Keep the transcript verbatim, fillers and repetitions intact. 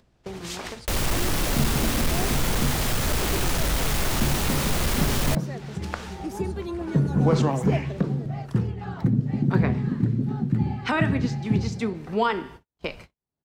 What's wrong with me? Okay. How about if we just you just do one kick?